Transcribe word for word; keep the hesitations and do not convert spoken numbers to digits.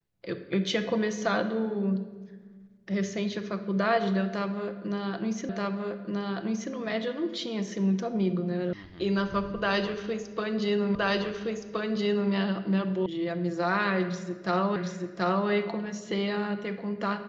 Eu, eu tinha começado recente a faculdade, né? Eu tava na, no ensino, tava na, no ensino médio, eu não tinha assim muito amigo, né? Uhum. E na faculdade eu fui expandindo, na faculdade eu fui expandindo minha minha bolha de amizades e tal, e tal, aí comecei a ter contato